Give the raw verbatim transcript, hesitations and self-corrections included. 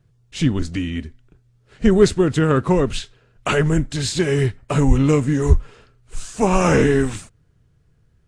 She was dead. He whispered to her corpse, "I meant to say I will love you five."